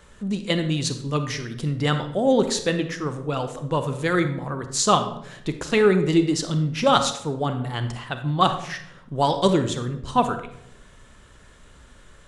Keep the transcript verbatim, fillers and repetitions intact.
The enemies of luxury condemn all expenditure of wealth above a very moderate sum, declaring that it is unjust for one man to have much, while others are in poverty.